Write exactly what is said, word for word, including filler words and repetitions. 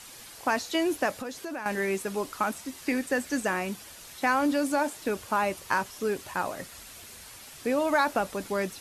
Questions that push the boundaries of what constitutes as design challenges us to apply its absolute power. We will wrap up with words